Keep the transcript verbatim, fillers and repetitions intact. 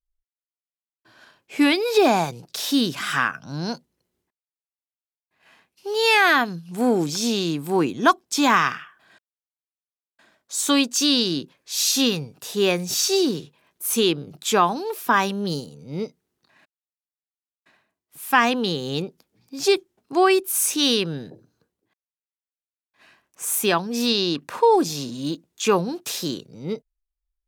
寻人启行，念无以为乐者，遂知先天师，潜将惠民。惠民一为潜，常以溥仪中田。